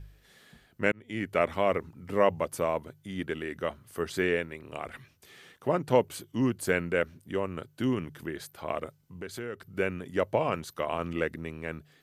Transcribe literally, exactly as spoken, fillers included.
Men ITER har drabbats av ideliga förseningar. Quanthops utsände John Thunqvist har besökt den japanska anläggningen